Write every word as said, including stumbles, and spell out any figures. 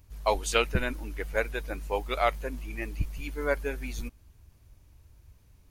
Auch seltenen und gefährdeten Vogelarten dienen die Tiefwälder Wiesen.